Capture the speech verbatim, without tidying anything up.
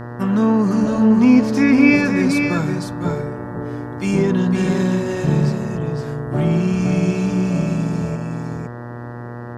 I know who needs to hear this, but the internet is real.